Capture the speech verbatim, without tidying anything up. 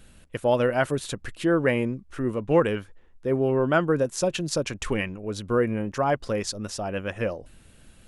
If all their efforts to procure rain prove abortive, they will remember that such and such a twin was buried in a dry place on the side of a hill.